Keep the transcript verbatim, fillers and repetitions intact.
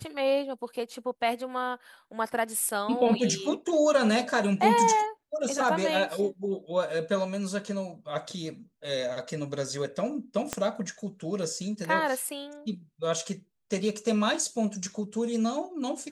mesmo, porque, tipo, perde uma, uma Um tradição ponto de e. cultura, né, cara? Um ponto de cultura, sabe? É, o, Exatamente. o- o- é, pelo menos aqui no, aqui, é, aqui no Brasil é tão, tão fraco de cultura, assim, entendeu? Cara, sim. E eu acho que teria que ter mais ponto de cultura e não, não